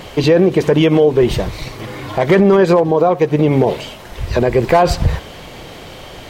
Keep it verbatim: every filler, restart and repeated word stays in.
gent que estaria molt deixat. Aquest no és el model que tenim molts. En aquest cas